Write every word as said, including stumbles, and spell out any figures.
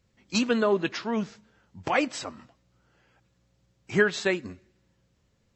even though the truth bites them. Here's Satan.